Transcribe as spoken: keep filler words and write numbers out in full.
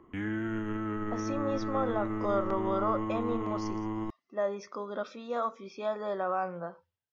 Asimismo la corroboró Emi Music, la discográfica oficial de la banda.